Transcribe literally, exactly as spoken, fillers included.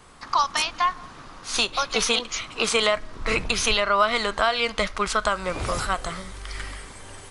¿Escopeta? Sí, y si, y, si le, y si le robas el loot a alguien te expulso también por jata.